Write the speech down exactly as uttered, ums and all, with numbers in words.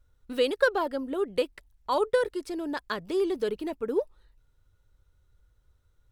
వెనుక భాగంలో deck, outdoor kitchen ఉన్న అద్దె ఇల్లు దొరికినప్పుడు